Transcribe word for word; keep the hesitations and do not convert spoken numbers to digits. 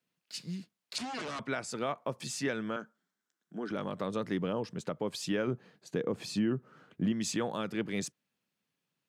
Qui, qui remplacera officiellement, moi je l'avais entendu entre les branches, mais c'était pas officiel, c'était officieux, l'émission Entrée principale